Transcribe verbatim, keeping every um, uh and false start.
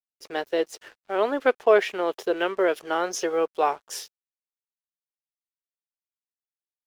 methods are only proportional to the number of non-zero blocks.